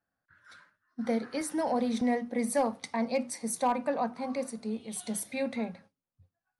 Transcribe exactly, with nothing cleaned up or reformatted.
There is no original preserved and its historical authenticity is disputed.